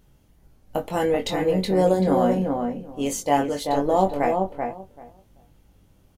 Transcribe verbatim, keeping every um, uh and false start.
Upon returning to Illinois, he established a law practice.